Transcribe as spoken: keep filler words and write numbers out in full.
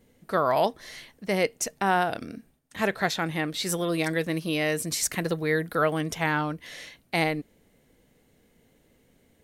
girl that um, had a crush on him. She's a little younger than he is, and she's kind of the weird girl in town. And